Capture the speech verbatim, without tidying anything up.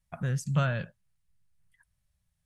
this, but